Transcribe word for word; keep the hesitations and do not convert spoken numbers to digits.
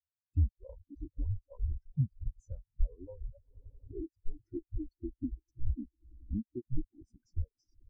T-Club is a one-sided two-speed South Carolina, where its ultra-postal T V with little success.